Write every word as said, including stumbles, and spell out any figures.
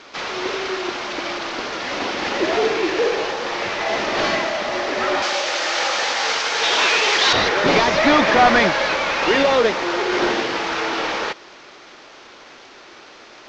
We got Scoop coming. Reloading.